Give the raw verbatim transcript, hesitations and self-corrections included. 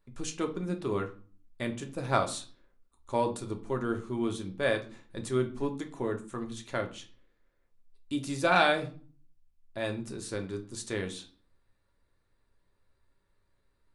He pushed open the door, entered the house, called to the porter who was in bed and who had pulled the cord from his couch. "It is I," and ascended the stairs.